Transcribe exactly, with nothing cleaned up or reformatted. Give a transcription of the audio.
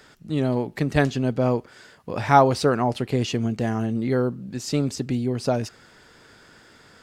you know, contention about how a certain altercation went down, and your it seems to be your side.